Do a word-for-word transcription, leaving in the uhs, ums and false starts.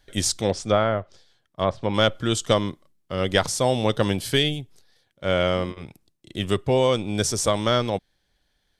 Il se considère en ce moment plus comme un garçon, moins comme une fille. Euh, il ne veut pas nécessairement non